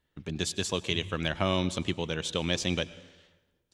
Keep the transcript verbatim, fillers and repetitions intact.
been dis dislocated from their homes, some people that are still missing. But